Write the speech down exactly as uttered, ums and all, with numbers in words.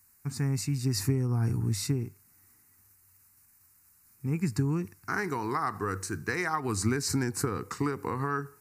I'm saying she just feel like, well, shit. Niggas do it. I ain't gonna lie, bro. Today I was listening to a clip of her